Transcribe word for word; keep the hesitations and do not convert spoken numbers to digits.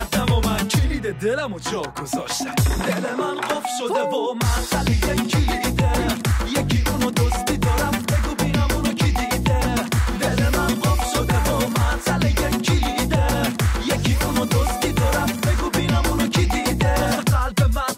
و من کلید دلمو جا گذاشتم. دل من قفل شده و معطل یکی دیده، یکی اونو دزدی دارم بگو بینم اونو کی دیده. دل من قفل شده و معطل یکی دیده، یکی اونو دزدی دارم بگو بینم اونو کی دیده. قلب من